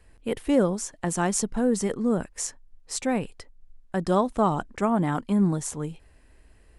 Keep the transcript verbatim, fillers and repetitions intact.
It feels, as I suppose it looks, straight, a dull thought drawn out endlessly.